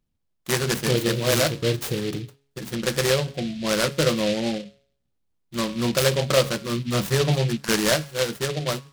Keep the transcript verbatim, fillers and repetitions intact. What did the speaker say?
Y eso que se quiere modelar. Súper chévere. Él siempre ha querido modelar, pero no, no, nunca le he comprado, o sea, no, no ha sido como mi prioridad, ha sido como algo